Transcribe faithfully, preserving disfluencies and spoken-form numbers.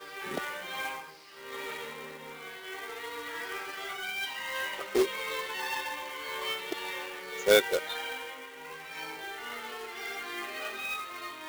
ساتر.